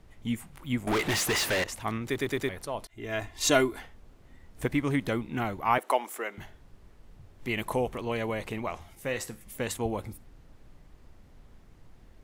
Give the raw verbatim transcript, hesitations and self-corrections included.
You've you've witnessed this firsthand. It's odd. Yeah. So, for people who don't know, I've gone from being a corporate lawyer working, well, first of, first of all working